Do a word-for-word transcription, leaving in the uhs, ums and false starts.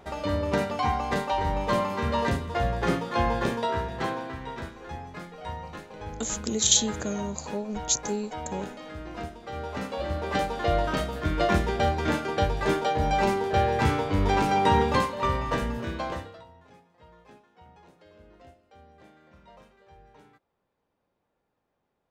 Включи канал Хоум четыре ка.